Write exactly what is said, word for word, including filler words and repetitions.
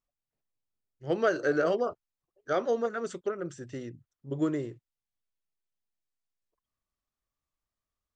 هم اللي هم يا عم، هم اللي لمسوا الكوره لمستين بجونين.